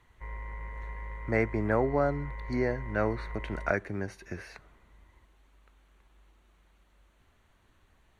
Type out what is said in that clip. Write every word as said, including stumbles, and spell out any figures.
Maybe no one here knows what an alchemist is.